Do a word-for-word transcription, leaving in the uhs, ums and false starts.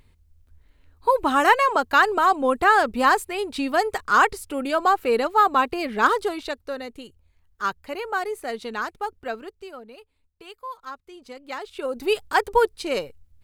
હું ભાડાના મકાનમાં મોટા અભ્યાસને જીવંત આર્ટ સ્ટુડિયોમાં ફેરવવા માટે રાહ જોઈ શકતો નથી. આખરે મારી સર્જનાત્મક પ્રવૃત્તિઓને ટેકો આપતી જગ્યા શોધવી અદ્ભુત છે.